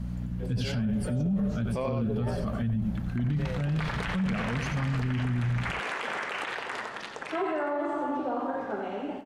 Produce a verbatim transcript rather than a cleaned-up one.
Es scheint so, als solle das Vereinigte Königreich von der Ausnahmeregelung. Hi girls, thank you all for coming.